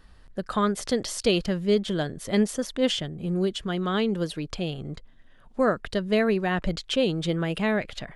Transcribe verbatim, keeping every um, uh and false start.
The constant state of vigilance and suspicion in which my mind was retained worked a very rapid change in my character.